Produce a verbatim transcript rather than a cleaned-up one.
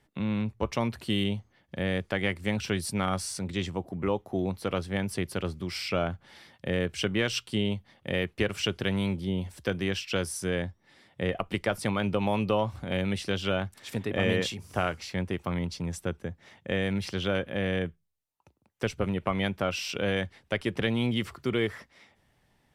Początki, tak jak większość z nas, gdzieś wokół bloku, coraz więcej, coraz dłuższe przebieżki, pierwsze treningi, wtedy jeszcze z aplikacją Endomondo. Myślę, że... Świętej pamięci. Tak, świętej pamięci niestety. Myślę, że też pewnie pamiętasz takie treningi, w których